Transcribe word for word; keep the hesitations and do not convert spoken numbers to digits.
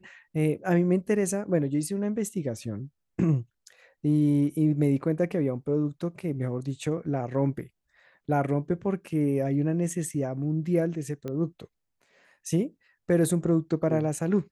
Eh, a mí me interesa, bueno, yo hice una investigación y, y me di cuenta que había un producto que, mejor dicho, la rompe. La rompe porque hay una necesidad mundial de ese producto, ¿sí? Pero es un producto para Sí. la salud.